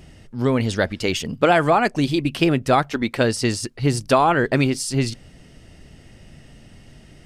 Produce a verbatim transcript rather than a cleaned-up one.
ruin his reputation. But ironically, he became a doctor because his his daughter, I mean, his his